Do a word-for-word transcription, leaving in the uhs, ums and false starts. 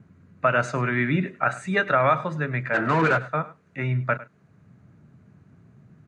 Para sobrevivir hacía trabajos de mecanógrafa e impartía clases de matemáticas.